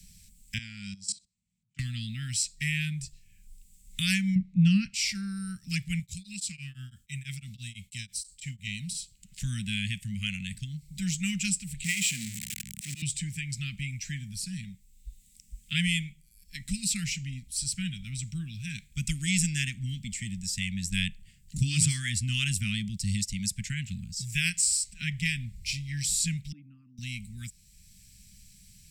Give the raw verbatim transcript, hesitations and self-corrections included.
as Darnell Nurse. And I'm not sure, like, when Kolesar inevitably gets two games for the hit from behind on Ekholm, there's no justification for those two things not being treated the same. I mean, Kolesar should be suspended. That was a brutal hit. But the reason that it won't be treated the same is that Kolesar is not as valuable to his team as Pietrangelo is. That's, again, you're simply not a league worth